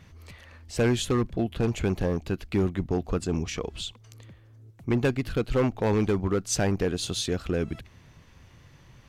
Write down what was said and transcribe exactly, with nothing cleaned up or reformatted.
სარეჟისორო პულტთან ჩვენთან ერთად გიორგი ბოლქვაძე მუშაობს. მინდა გითხრათ, რომ კვლავინდებურად საინტერესო სიახლეებით